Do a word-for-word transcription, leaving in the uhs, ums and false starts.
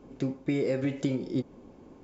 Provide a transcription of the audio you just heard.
to pay everything in